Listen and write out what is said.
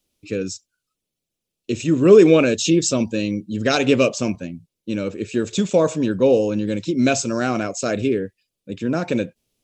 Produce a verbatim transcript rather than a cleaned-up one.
because if you really want to achieve something, you've got to give up something. You know, if, if you're too far from your goal and you're going to keep messing around outside here, like you're not going to